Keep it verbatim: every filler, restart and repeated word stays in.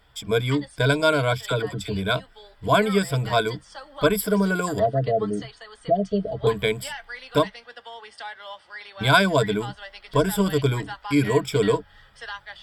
మరియు తెలంగాణ రాష్ట్రాలకు చెందిన వాణిజ్య సంఘాలు, పరిశ్రమలలో వాటాదారులు, చార్టర్డ్ అకౌంటెంట్స్, న్యాయవాదులు, పరిశోధకులు ఈ రోడ్ షోలో